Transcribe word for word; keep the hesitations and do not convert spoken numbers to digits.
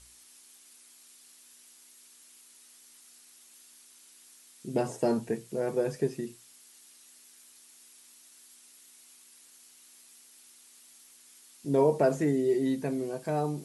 Bastante, la verdad es que sí. No, parce, y, y también acá